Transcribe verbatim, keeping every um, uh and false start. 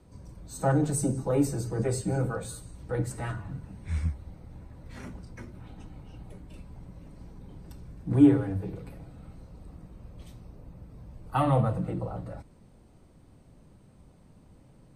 starting to see places where this universe breaks down. We are in a video game. I don't know about the people out there.